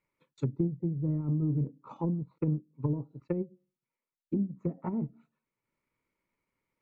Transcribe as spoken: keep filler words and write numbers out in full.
So D P is there moving at constant velocity. E to F